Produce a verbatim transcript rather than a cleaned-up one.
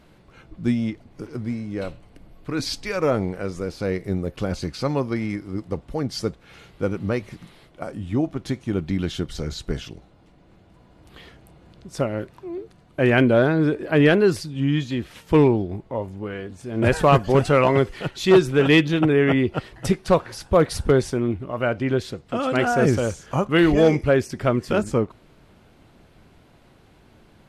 the the uh, prestering, as they say in the classics, some of the, the, the points that, that make uh, your particular dealership so special? So, Ayanda, Ayanda's usually full of words, and that's why I brought her along with. She is the legendary TikTok spokesperson of our dealership, which oh, makes nice. us a okay. very warm place to come to. That's so cool.